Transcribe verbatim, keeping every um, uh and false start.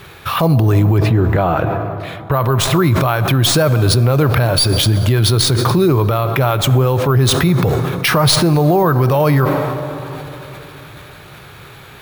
humbly with your God. Proverbs three, five through seven is another passage that gives us a clue about God's will for his people. Trust in the Lord with all your